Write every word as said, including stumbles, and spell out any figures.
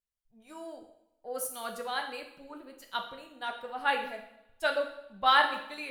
You ਉਸ ਨੌਜਵਾਨ ਨੇ ਪੂਲ ਵਿੱਚ ਆਪਣੀ ਨੱਕ ਵਹਾਈ ਹੈ। ਚੱਲੋਬਾਹਰ ਨਿਕਲੀਏ।